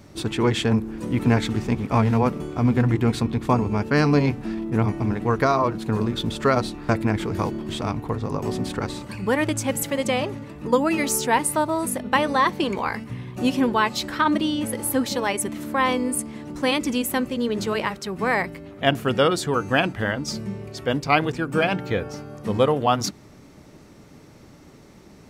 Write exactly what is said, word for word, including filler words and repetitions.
situation, you can actually be thinking, oh, you know what, I'm going to be doing something fun with my family, you know, I'm going to work out, it's going to relieve some stress. That can actually help um, cortisol levels and stress. What are the tips for the day? Lower your stress levels by laughing more. You can watch comedies, socialize with friends, plan to do something you enjoy after work. And for those who are grandparents, spend time with your grandkids. The little ones